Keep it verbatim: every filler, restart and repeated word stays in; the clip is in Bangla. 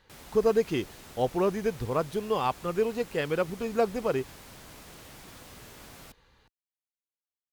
দক্ষতা দেখে অপরাধীদের ধরার জন্য আপনাদেরও যে ক্যামেরা ফুটেজ লাগতে পারে